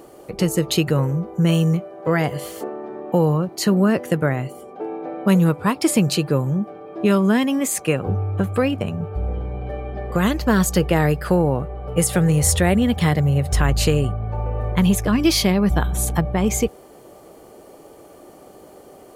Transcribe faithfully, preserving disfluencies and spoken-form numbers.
Practice of Qigong mean breath, or to work the breath. When you're practicing Qigong, you're learning the skill of breathing. Grandmaster Gary Corr is from the Australian Academy of Tai Chi, and he's going to share with us a basic